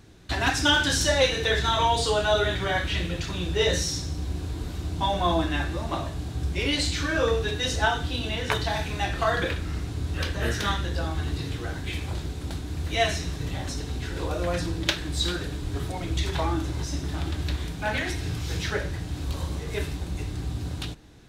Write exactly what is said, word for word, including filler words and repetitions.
And that's not to say that there's not also another interaction between this HOMO and that LUMO. It is true that this alkene is attacking that carbon, but that's not the dominant interaction. Yes, it has to be true, otherwise it wouldn't be concerted. They're forming two bonds at the same time. Now here's the, the trick. If, if